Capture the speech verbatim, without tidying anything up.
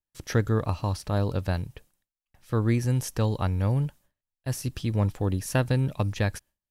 trigger a hostile event. For reasons still unknown, S C P one forty-seven objects